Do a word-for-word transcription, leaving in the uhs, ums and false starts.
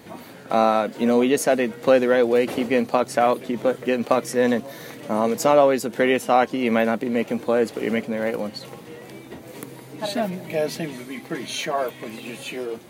Uh, you know, we just had to play the right way, keep getting pucks out, keep getting pucks in, and um, it's not always the prettiest hockey. You might not be making plays, but you're making the right ones. Some guys seem to be pretty sharp with just your